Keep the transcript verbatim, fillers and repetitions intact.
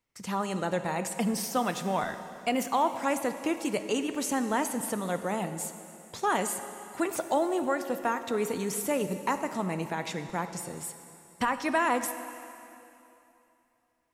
Italian leather bags, and so much more. And is all priced at fifty to eighty percent less than similar brands. Plus, Quince only works with factories that use safe and ethical manufacturing practices. Pack your bags